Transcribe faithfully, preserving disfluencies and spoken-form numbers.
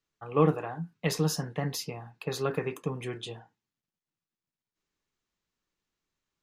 En l'ordre, és la sentència, que és la que dicta un jutge.